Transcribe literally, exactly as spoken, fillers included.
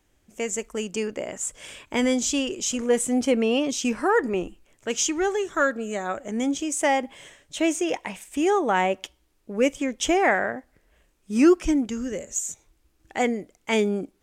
physically do this. And then she, she listened to me and she heard me. Like she really heard me out. And then she said, Tracy, I feel like with your chair, you can do this. And, and